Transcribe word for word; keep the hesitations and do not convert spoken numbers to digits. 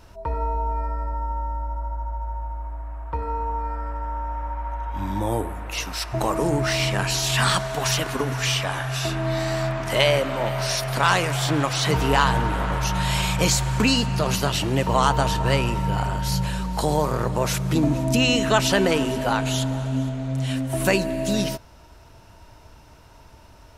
Muchos coruxas, sapos e bruxas temos, traersnos sedianos, espíritos das nevoadas veigas, corvos, pintigas e meigas, feitiços.